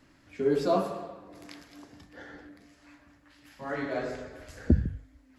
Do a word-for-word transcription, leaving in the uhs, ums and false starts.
Show yourself. Where are you guys?